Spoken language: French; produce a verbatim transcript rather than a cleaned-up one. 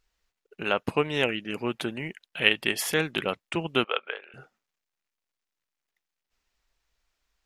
La première idée retenue a été celle de la tour de Babel.